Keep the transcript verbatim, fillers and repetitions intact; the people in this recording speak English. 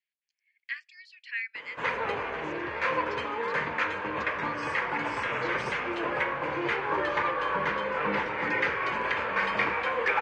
After his retirement and